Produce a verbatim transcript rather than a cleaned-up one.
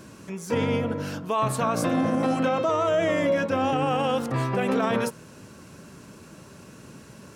Sehen, was hast du dabei gedacht? Dein kleines